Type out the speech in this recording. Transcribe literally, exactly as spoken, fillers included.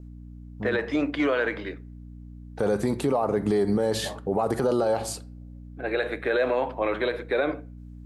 ثلاثين كيلو على رجلين. ثلاثين كيلو على الرجلين، ماشي. وبعد كده اللي هيحصل؟ انا جايلك في الكلام اهو، وانا مش جايلك في الكلام.